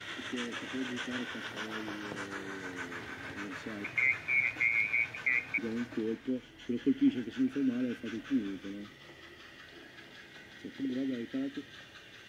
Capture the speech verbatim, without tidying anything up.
perché potrei buttare qualcosa commerciale. Diamo un colpo, se lo colpisce che se mi fa male ha fatto il punto, no? Cioè, come roba hai fatto?